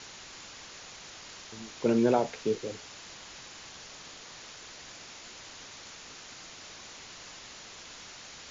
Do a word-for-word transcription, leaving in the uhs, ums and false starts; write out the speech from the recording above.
كنا بنلعب كتير برضه.